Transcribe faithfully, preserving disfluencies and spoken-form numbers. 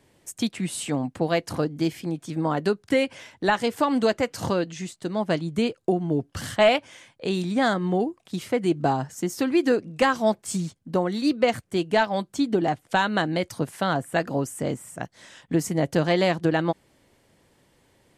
Constitution. Pour être définitivement adoptée, la réforme doit être justement validée au mot près. Et il y a un mot qui fait débat, c'est celui de garantie, dans liberté garantie de la femme à mettre fin à sa grossesse. Le sénateur L R de la